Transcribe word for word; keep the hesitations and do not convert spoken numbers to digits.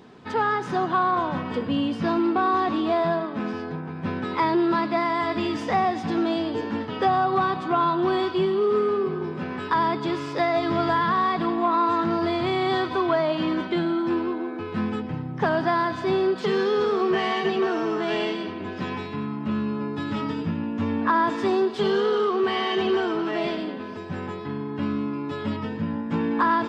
Try so hard to be somebody else, and my daddy says to me, girl, what's wrong with you? I just say, well, I don't want to live the way you do, 'cause I've seen too many movies. I've seen too many movies. I've